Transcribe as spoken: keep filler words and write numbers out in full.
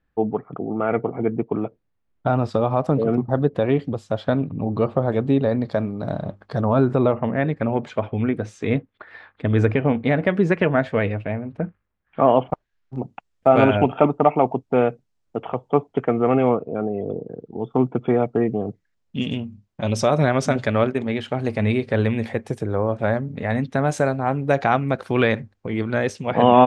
والحروب والمعارك والحاجات دي كلها. انا صراحه كنت فاهم. بحب التاريخ بس عشان الجغرافيا والحاجات دي، لان كان كان والدي الله يرحمه يعني كان هو بيشرحهم لي، بس ايه، كان بيذاكرهم يعني، كان بيذاكر معاه شويه، فاهم انت. اه اه فاهمك. ف فانا مش متخيل بصراحه لو كنت اتخصصت كان زماني و- يعني وصلت فيها فين يعني. م-م. انا صراحه يعني مثلا كان والدي لما يجي يشرح لي كان يجي يكلمني في حته اللي هو فاهم، يعني انت مثلا عندك عمك فلان ويجيب لنا اسم واحد اه